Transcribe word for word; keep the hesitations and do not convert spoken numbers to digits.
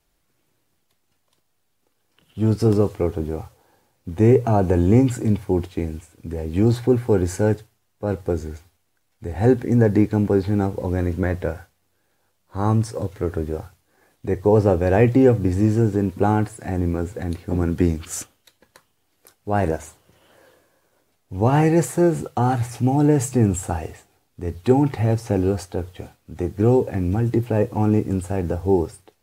Users of Protozoa. They are the links in food chains. They are useful for research purposes. They help in the decomposition of organic matter. Harms of Protozoa. They cause a variety of diseases in plants, animals, and human beings. Virus. Viruses are smallest in size. They don't have cellular structure. They grow and multiply only inside the host.